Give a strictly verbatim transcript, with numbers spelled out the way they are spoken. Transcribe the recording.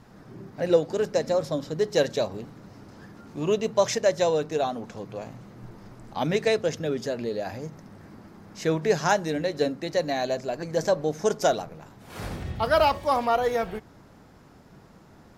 आणि लवकरच त्याच्यावर संसदेत चर्चा होईल. विरोधी पक्ष त्याच्यावरती रान उठवतो आहे. आम्ही काही प्रश्न विचारलेले आहेत. शेवटी हा निर्णय जनतेच्या न्यायालयात लागेल, जसा बोफोर्सचा लागला. अगर आपको हमारा यह